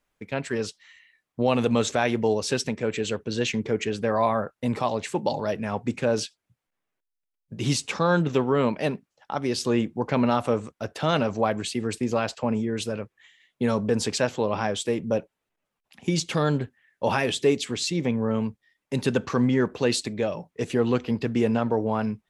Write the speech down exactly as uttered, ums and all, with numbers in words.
the country as one of the most valuable assistant coaches or position coaches there are in college football right now, because he's turned the room. And obviously we're coming off of a ton of wide receivers these last twenty years that have, you know, been successful at Ohio State, but he's turned Ohio State's receiving room into the premier place to go if you're looking to be a number one